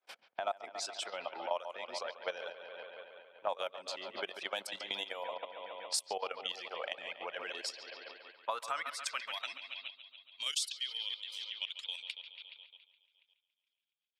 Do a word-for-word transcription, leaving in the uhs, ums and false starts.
And I think this is true in a lot of things, like whether, not that I've been to uni, but if you went to uni or sport or music or anything, whatever it is, by the time you get to twenty-one, most of your, if you want to call them